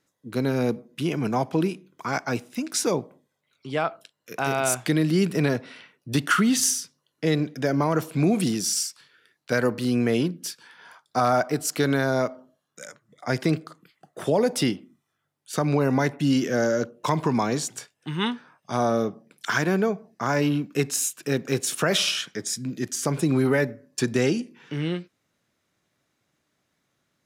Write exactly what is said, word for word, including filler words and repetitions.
gonna be a monopoly? I, I think so. Yeah. Uh, it's gonna lead in a decrease in the amount of movies that are being made. Uh, it's gonna, I think, quality somewhere might be uh, compromised. Mm-hmm. Uh, I don't know. I it's it, it's fresh. It's it's something we read today. Mm-hmm.